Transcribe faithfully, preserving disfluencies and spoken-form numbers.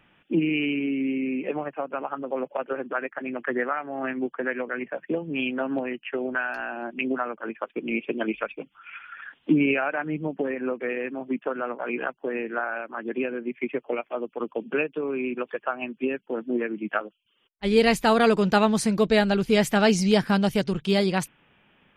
y hemos estado trabajando con los cuatro ejemplares caninos que llevamos en búsqueda y localización y no hemos hecho una ninguna localización ni señalización. Y ahora mismo, pues lo que hemos visto en la localidad, pues la mayoría de edificios colapsados por completo y los que están en pie, pues muy debilitados. Ayer a esta hora, lo contábamos en COPE Andalucía, estabais viajando hacia Turquía, llegaste